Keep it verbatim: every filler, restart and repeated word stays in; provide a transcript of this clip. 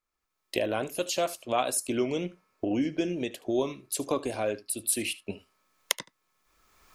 Der Landwirtschaft war es gelungen, Rüben mit hohem Zuckergehalt zu züchten.